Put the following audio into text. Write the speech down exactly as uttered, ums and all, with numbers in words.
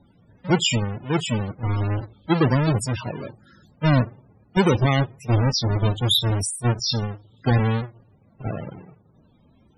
我举我举嗯，我给他例子好了。那我给他提醒的就是司机跟呃